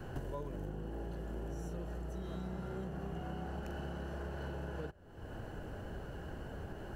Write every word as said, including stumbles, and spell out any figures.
On va où là? Sortie.